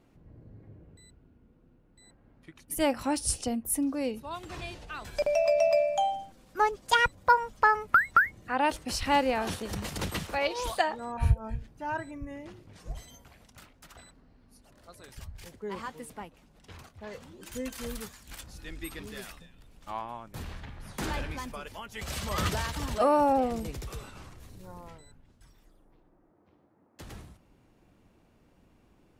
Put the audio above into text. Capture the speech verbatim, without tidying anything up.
яг хойчилж амтсангүй. Монча понпон. Хараал биш хайр явуулъя. Баярлалаа. Чаар гинэ. I have the spike. Stim beacon down. Oh, no. Enemy spotted. Launching smoke. Oh.